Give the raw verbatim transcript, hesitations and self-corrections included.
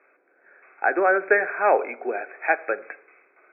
I don't understand how it could have happened.